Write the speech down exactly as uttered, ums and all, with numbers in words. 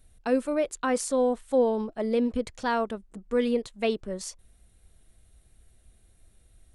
Over it I saw form a limpid cloud of the brilliant vapours.